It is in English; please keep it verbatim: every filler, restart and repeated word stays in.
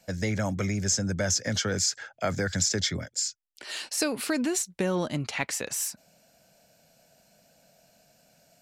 they don't believe it's in the best interest of their constituents. So for this bill in Texas,